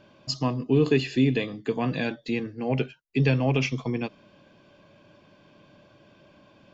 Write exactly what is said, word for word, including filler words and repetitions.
Landsmann Ulrich Wehling gewann er den Nord in der Nordischen Kombination.